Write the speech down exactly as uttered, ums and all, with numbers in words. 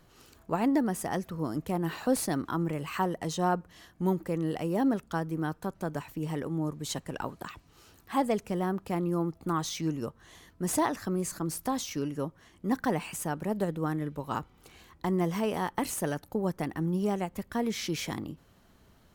وعندما سألته إن كان حسم أمر الحل أجاب: ممكن الأيام القادمة تتضح فيها الأمور بشكل أوضح. هذا الكلام كان يوم اثني عشر يوليو. مساء الخميس خمسة عشر يوليو نقل حساب رد عدوان البغاة أن الهيئة أرسلت قوة أمنية لاعتقال الشيشاني.